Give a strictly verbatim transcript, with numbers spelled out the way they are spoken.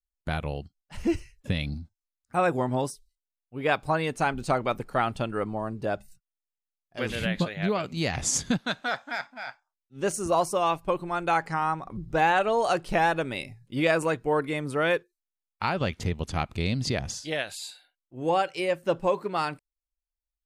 battle thing. I like wormholes. We got plenty of time to talk about the Crown Tundra more in depth. When it actually happens. Well, yes. This is also off Pokemon dot com. Battle Academy. You guys like board games, right? I like tabletop games, yes. Yes. What if the Pokemon